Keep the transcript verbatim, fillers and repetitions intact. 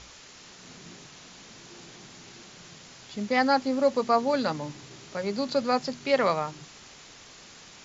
Чемпионат Европы по вольному поведутся двадцать первого.